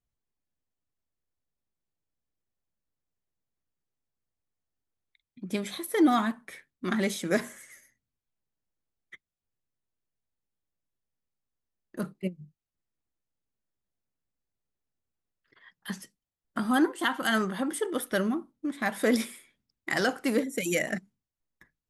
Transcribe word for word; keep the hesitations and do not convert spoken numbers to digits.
انتي مش حاسة نوعك؟ معلش بقى. اوكي. أس... هو انا مش عارفة، انا ما بحبش البسطرمة، مش عارفة ليه. علاقتي بيها سيئة.